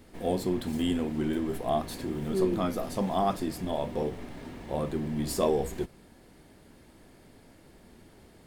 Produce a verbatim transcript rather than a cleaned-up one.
also to me, you know, related with art too. You know, mm. sometimes some art is not about uh, the result of the